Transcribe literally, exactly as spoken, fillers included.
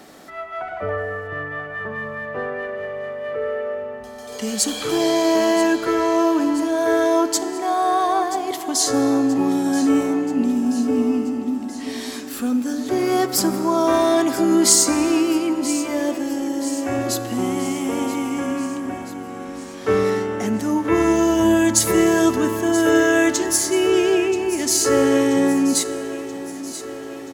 There's a prayer going out tonight for someone in need, from the lips of one who's seen the other's pain, and the words filled with urgency ascend